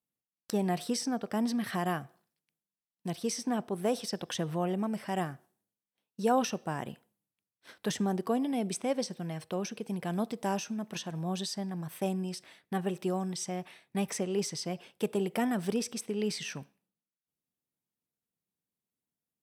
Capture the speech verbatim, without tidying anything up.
και να αρχίσεις να το κάνεις με χαρά. Να αρχίσεις να αποδέχεσαι το ξεβόλεμα με χαρά. Για όσο πάρει. Το σημαντικό είναι να εμπιστεύεσαι τον εαυτό σου και την ικανότητά σου να προσαρμόζεσαι, να μαθαίνεις, να βελτιώνεσαι, να εξελίσσεσαι και τελικά να βρίσκεις τη λύση σου.